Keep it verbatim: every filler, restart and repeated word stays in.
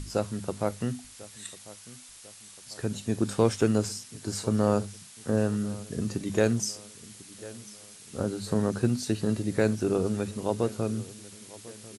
Sachen verpacken. Das könnte ich mir gut vorstellen, dass das von einer ähm, Intelligenz, also so einer künstlichen Intelligenz oder irgendwelchen Robotern